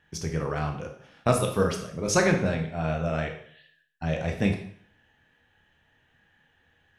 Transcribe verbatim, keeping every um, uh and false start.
is to get around it. That's the first thing. But the second thing uh, that I, I, I think